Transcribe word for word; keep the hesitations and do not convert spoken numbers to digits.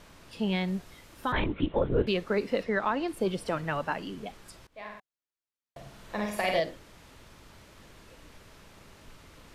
can find people who would be a great fit for your audience. They just don't know about you yet. Yeah. I'm excited.